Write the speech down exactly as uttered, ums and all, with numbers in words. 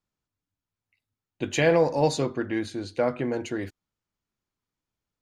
The channel also produces documentary